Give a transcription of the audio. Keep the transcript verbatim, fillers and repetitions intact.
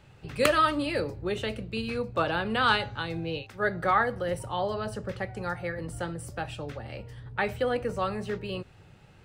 Good on you. Wish I could be you, but I'm not. I'm me. Regardless, all of us are protecting our hair in some special way. I feel like as long as you're being